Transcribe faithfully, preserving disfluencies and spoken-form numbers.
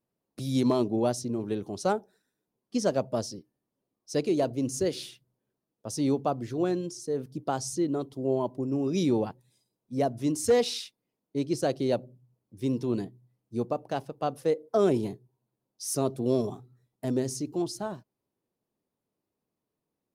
pied mango si nous voulons comme ça, qui ça va passer? C'est que y a vin sèche parce que yo pas joindre sève qui passer dans tronc pour nourrir. Y a vin sèche et qui ça qui y a vin tourner. Yo pas capable faire rien sans tronc. Et ben c'est comme ça.